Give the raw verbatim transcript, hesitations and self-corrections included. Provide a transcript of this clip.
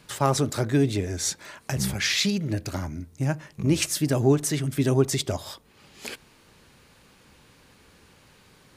Farce und Tragödie ist, als verschiedene Dramen. Ja? Nichts wiederholt sich und wiederholt sich doch.